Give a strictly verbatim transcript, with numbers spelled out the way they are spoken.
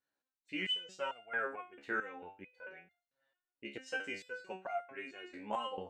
Fusion's not aware of what material we'll be cutting. You can set these physical properties as you model,